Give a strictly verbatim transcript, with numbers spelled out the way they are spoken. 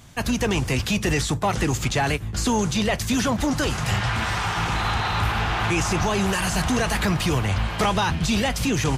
gratuitamente il kit del supporter ufficiale su Gillette Fusion punto it. E se vuoi una rasatura da campione, prova Gillette Fusion